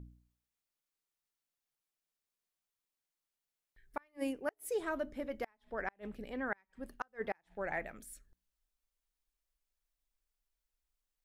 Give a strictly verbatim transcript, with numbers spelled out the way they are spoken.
Finally, let's see how the pivot dashboard item can interact with other dashboard items.